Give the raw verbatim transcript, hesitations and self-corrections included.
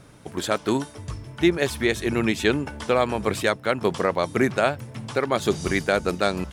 dua puluh satu, tim S B S Indonesian telah mempersiapkan beberapa berita, termasuk berita tentang